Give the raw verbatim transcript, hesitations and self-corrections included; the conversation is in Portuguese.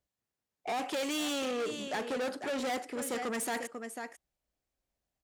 É aquele, aquele outro projeto que você ia começar, que começar